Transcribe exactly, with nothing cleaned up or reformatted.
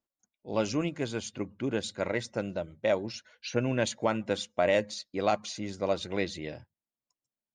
Les úniques estructures que resten dempeus són unes quantes parets i l'absis de l'església.